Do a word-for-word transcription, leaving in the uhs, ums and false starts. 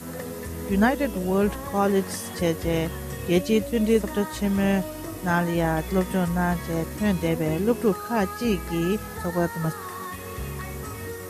United World College 제제 예지 춘디부터 치면 나리아 글로존나 제 트렌데베 룩루 카지기 저거도